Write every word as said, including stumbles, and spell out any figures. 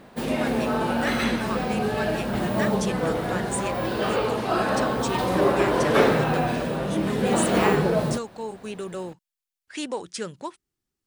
Quan hệ đối tác Việt Hoàng lên quan hệ đối tác chiến lược toàn diện được công bố trong chuyến thăm Nhà Trắng của Tổng thống Indonesia Joko Widodo. Khi Bộ trưởng Quốc